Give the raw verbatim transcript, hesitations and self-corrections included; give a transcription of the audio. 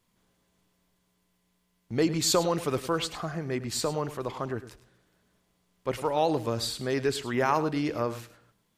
Maybe someone for the first time, maybe someone for the hundredth. But for all of us, may this reality of